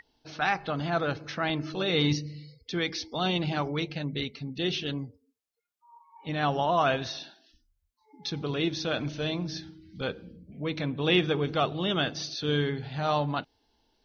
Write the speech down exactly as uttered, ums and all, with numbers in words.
fact on how to train fleas to explain how we can be conditioned in our lives to believe certain things, that we can believe that we've got limits to how much